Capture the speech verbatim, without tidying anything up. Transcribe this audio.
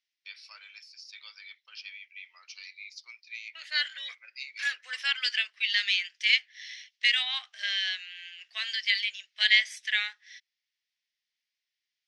e fare le stesse cose che facevi prima, cioè i riscontri Puoi farlo, negativi. puoi farlo tranquillamente, però ehm, quando ti alleni in palestra